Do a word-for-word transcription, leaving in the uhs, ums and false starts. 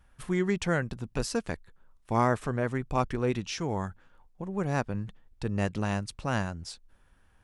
If we returned to the Pacific, far from every populated shore, what would happen to Ned Land's plans?